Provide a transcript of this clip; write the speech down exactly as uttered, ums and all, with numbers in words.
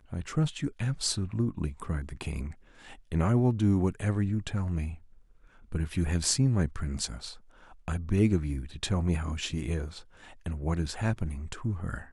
"I trust you absolutely," cried the king, "and I will do whatever you tell me. But if you have seen my princess, I beg of you to tell me how she is, and what is happening to her."